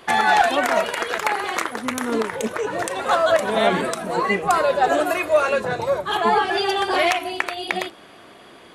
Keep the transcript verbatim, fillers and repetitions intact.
ముందరి పోవాలో చాలు